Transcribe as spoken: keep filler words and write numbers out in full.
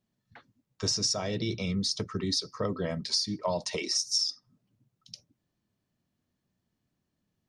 The Society aims to produce a program to suit all tastes.